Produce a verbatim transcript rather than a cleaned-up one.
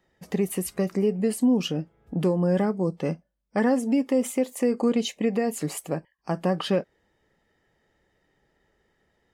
В тридцать пять лет без мужа, дома и работы, разбитое сердце и горечь предательства, а также